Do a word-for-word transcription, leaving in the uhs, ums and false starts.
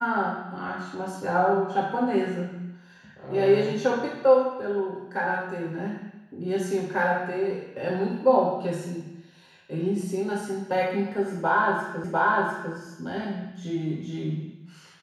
uma arte marcial japonesa. E aí a gente optou pelo karatê, né. E assim, o karatê é muito bom, porque assim, ele ensina, assim, técnicas básicas básicas, né, de de